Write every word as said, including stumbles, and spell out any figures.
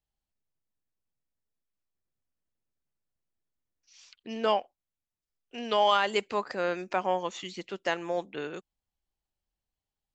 Non, non, à l'époque, euh, mes parents refusaient totalement de...